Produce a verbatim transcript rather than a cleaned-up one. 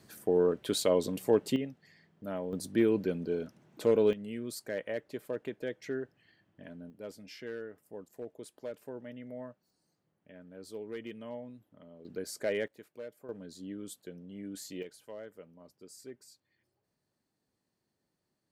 for two thousand fourteen. Now it's built in the totally new SkyActiv architecture, and it doesn't share Ford Focus platform anymore. And as already known, uh, the SkyActiv platform is used in new C X five and Mazda six.